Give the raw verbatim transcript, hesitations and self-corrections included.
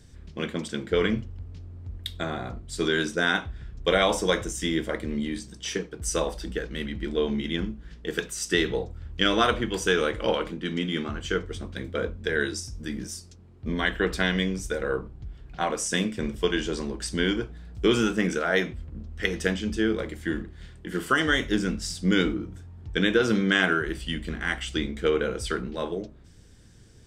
when it comes to encoding. Uh, so there's that. But I also like to see if I can use the chip itself to get maybe below medium if it's stable. You know, a lot of people say like, oh, I can do medium on a chip or something, but there's these micro timings that are out of sync and the footage doesn't look smooth. Those are the things that I pay attention to. Like if you're, if your frame rate isn't smooth, then it doesn't matter if you can actually encode at a certain level.